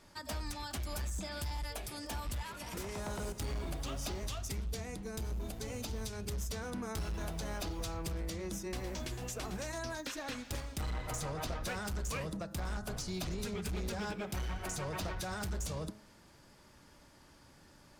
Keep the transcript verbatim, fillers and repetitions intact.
Da moto acelera, túnel brava. Meia-noite você se pegando, beijando, se amando até o amanhecer. Só relaxa e vem. Solta a carta, solta a carta, tigrinho filhada. Solta a carta, solta.